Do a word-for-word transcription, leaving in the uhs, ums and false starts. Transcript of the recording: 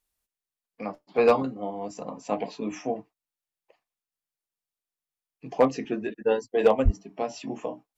Non, Spider-Man, non, c'est un, c'est un perso de fou. Le problème, c'est que le, le dernier Spider-Man, il était pas si ouf, hein.